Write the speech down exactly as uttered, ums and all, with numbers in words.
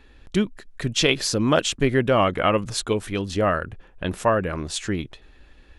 Duke could chase a much bigger dog out of the Schofields' yard and far down the street.